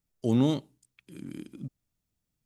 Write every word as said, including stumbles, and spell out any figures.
onu